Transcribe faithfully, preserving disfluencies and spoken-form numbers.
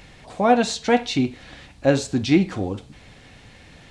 quite as stretchy as the G chord.